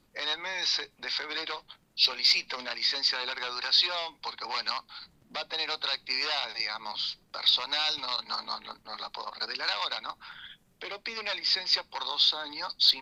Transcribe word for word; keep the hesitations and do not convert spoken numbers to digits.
En el mes de febrero solicita una licencia de larga duración porque, bueno, va a tener otra actividad, digamos, personal, no, no, no, no, no la puedo revelar ahora, ¿no? Pero pide una licencia por dos años sin